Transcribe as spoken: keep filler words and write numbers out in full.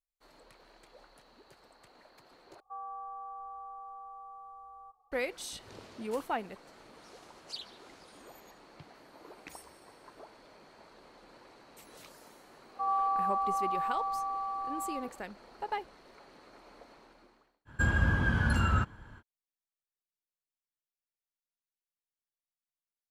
Bridge, you will find it. I hope this video helps, and see you next time. Bye bye.